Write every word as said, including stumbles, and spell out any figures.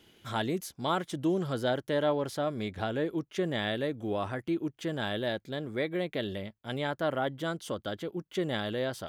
हालींच मार्च दोन हजार तेरा वर्सा मेघालय उच्च न्यायालय गुवाहाटी उच्च न्यायालयांतल्यान वेगळें केल्लें आनी आतां राज्यांत स्वताचें उच्च न्यायालय आसा.